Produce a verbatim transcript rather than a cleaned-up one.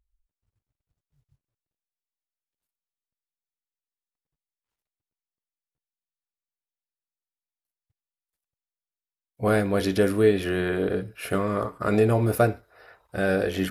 Ouais, moi j'ai déjà joué, je, je suis un, un énorme fan. Euh, j'ai